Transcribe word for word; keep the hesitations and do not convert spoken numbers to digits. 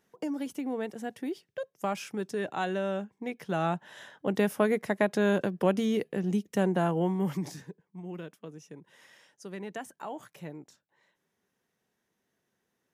Im richtigen Moment ist natürlich das Waschmittel alle, nee klar. Und der vollgekackerte Body liegt dann da rum und modert vor sich hin. So, wenn ihr das auch kennt,